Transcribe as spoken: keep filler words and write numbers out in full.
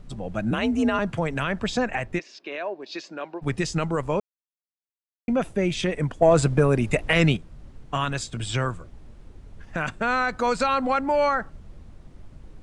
But ninety-nine point nine percent at this scale, with this number, with this number of votes, prima facie implausibility to any honest observer. Goes on one more.